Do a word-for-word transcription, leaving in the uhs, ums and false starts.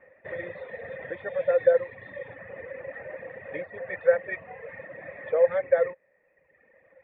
విశ్వప్రసాద్ గారు, DCP traffic Chauhan గారు,